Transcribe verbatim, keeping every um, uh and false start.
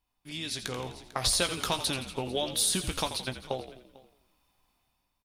Years ago, our seven continents were one supercontinent called